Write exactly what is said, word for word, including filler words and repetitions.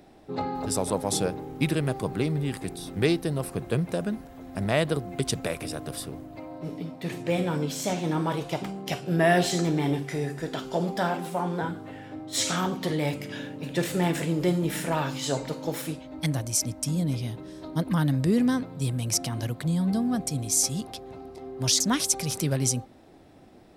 Het is alsof als ze iedereen met problemen hier gesmeten of gedumpt hebben en mij er een beetje bij gezet of zo. Ik durf bijna niet zeggen, maar ik heb, ik heb muizen in mijn keuken. Dat komt daarvan. Schaamtelijk. Ik durf mijn vriendin niet vragen, ze op de koffie. En dat is niet het enige. Want mijn buurman, die mens kan daar ook niet aan doen, want die is ziek. Maar 's nachts krijgt hij wel eens een